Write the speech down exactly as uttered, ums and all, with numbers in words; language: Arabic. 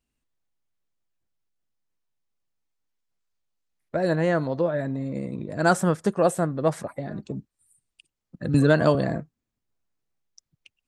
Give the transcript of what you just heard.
فعلا هي موضوع يعني، انا اصلا بفتكره اصلا بفرح يعني كده، من زمان قوي يعني.